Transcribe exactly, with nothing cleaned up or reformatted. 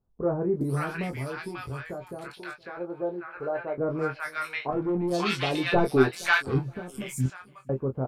प्रहरी विभागमा भएको भ्रष्टाचारको सार्वजनिक खुलासा गर्ने अर्मेनियाली बालिकाको हिंसात्मक भएको छ।